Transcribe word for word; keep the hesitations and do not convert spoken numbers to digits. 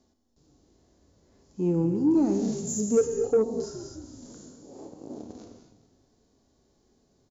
И у меня есть сберкот.